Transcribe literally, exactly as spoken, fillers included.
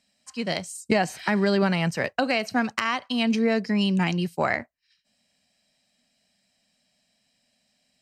ask you this. Yes, I really want to answer it. Okay, it's from at Andrea Green ninety-four.